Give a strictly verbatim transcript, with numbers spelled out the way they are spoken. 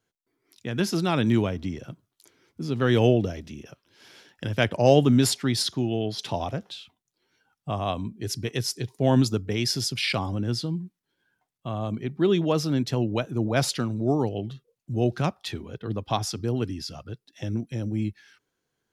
Yeah, this is not a new idea. This is a very old idea. And in fact, all the mystery schools taught it. Um, it's, it's it forms the basis of shamanism. Um, it really wasn't until we- the Western world woke up to it, or the possibilities of it, and and we